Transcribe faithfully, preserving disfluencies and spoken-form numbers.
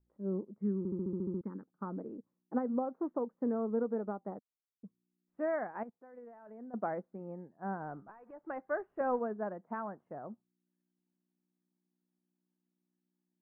to do stand-up comedy. And I'd love for folks to know a little bit about that. Sure. I started out in the bar scene. Um, I guess my first show was at a talent show.